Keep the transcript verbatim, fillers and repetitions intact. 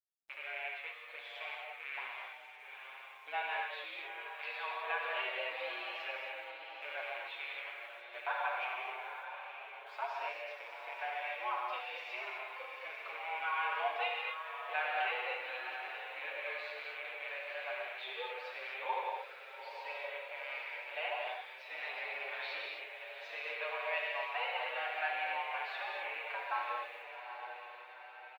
La nature, disons, la vraie devise de la nature, c'est pas l'argent. Ça, c'est un élément artificiel qu'on a inventé. La vraie devise de la nature, c'est l'eau, c'est l'air, c'est l'énergie, c'est les domaines alimentaires et l'alimentation et les catalogues.